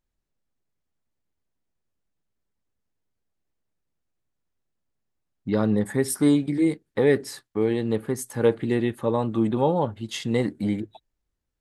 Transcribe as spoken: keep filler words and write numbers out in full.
Ya nefesle ilgili evet böyle nefes terapileri falan duydum ama hiç ne ilgi.